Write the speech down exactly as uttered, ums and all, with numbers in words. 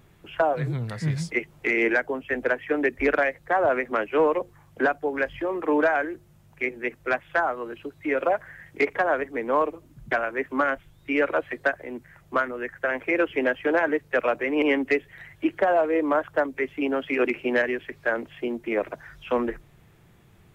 saben, uh-huh, así es. Este, la concentración de tierra es cada vez mayor, la población rural, que es desplazado de sus tierras, es cada vez menor, cada vez más tierras está en manos de extranjeros y nacionales, terratenientes, y cada vez más campesinos y originarios están sin tierra, son desplazados.